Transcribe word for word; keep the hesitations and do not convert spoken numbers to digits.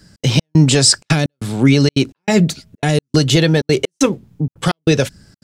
him just kind of really, I, I legitimately, it's a, probably the